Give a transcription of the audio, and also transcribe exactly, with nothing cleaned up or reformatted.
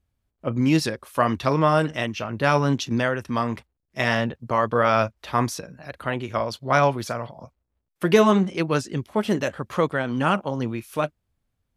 of music from Telemann and John Dowland to Meredith Monk and Barbara Thompson at Carnegie Hall's Weill Recital Hall. For Gillam, it was important that her program not only reflect